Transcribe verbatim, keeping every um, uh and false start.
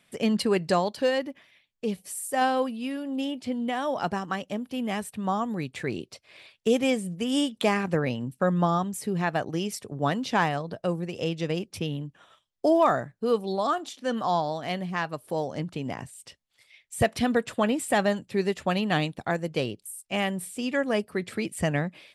into adulthood? If so, you need to know about my Empty Nest Mom Retreat. It is the gathering for moms who have at least one child over the age of eighteen or who have launched them all and have a full empty nest. September twenty-seventh through the twenty-ninth are the dates, and Cedar Lake Retreat Center